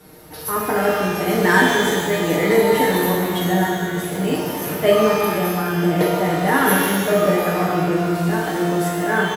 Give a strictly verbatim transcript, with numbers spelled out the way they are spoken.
Half an hour ಕುಂತಾನೆ. ನಾನು ತಿಳಿಸಿದ್ರೆ ಎರಡು ನಿಮಿಷ ಮೂರು ನಿಮಿಷದ ನಾನು ತಿಳಿಸ್ತೀನಿ. ಟೈಮ್ ಆಗ್ತಿದೆ ಅಮ್ಮ ಅಂತ ಹೇಳ್ತಾ ಇದ್ದ. ತುಂಬ ತಗೊಂಡಿದ್ದೀನಿ ಅಂತ ಅದಕ್ಕೋಸ್ಕರ